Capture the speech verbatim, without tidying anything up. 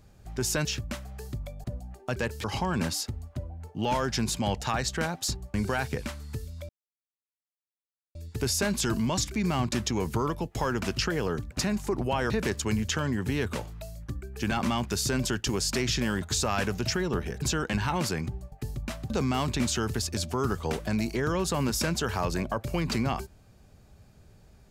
the Sense adapter harness, large and small tie straps, and bracket. The sensor must be mounted to a vertical part of the trailer. ten foot wire pivots when you turn your vehicle. Do not mount the sensor to a stationary side of the trailer hitch. Sensor and housing. The mounting surface is vertical and the arrows on the sensor housing are pointing up.